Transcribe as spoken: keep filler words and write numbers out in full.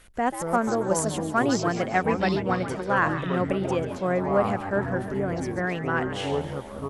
Beth's bundle was such a funny one that everybody wanted to laugh, but nobody did, or it would have hurt her feelings very much.